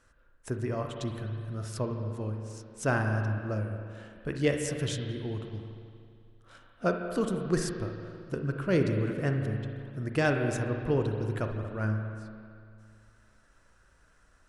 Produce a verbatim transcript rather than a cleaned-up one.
said the Archdeacon in a solemn voice, sad and low, but yet sufficiently audible. A sort of whisper that Macready would have envied, and the galleries have applauded with a couple of rounds.